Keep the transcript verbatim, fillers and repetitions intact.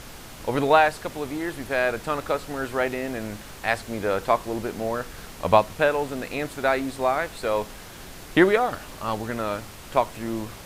Over the last couple of years, we've had a ton of customers write in and ask me to talk a little bit more about the pedals and the amps that I use live. So here we are. Uh, we're going to talk through